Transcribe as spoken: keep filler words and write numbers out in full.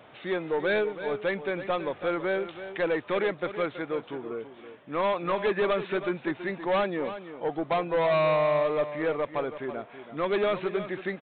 haciendo ver, o está intentando hacer ver, que la historia empezó el siete de octubre. No, no que llevan setenta y cinco años ocupando a las tierras palestinas, no que llevan setenta y cinco